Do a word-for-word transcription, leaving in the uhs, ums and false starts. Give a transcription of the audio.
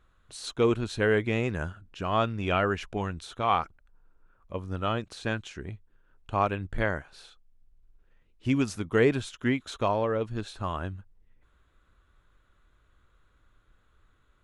Scotus Erigena, John the Irish-born Scot of the ninth century, taught in Paris. He was the greatest Greek scholar of his time.